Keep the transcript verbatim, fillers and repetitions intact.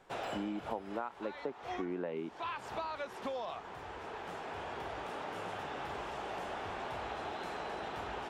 而同壓力的處理。